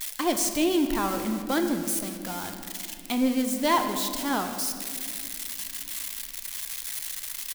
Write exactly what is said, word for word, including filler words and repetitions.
I have staying power in abundance, thank God, and it is that which tells.